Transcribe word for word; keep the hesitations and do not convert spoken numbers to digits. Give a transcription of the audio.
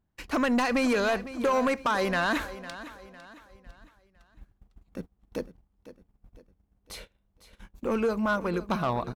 ถ้ามันได้ไม่เยอะโดไม่ไปนะแต่แต่โดเลือกมากไปหรือเปล่าอ่ะ